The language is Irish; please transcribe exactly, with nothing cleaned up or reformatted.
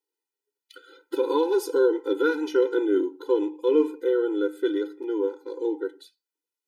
Tá áthas orm a bheith anseo inniu chun olamh éireann le filiocht nua a fhógairt.